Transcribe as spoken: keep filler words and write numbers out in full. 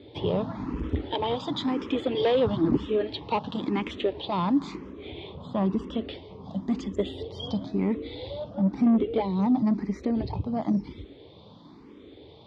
here. And I also tried to do some layering over here and to propagate an extra plant. So I just took a bit of this stick here and pinned it down and then put a stone on top of it and